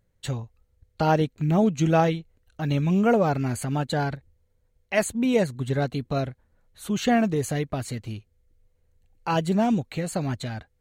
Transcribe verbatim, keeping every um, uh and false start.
છો. તારીખ નવ જુલાઈ અને મંગળવારના સમાચાર એસબીએસ ગુજરાતી પર સુષેણ દેસાઈ પાસેથી. આજના મુખ્ય સમાચાર.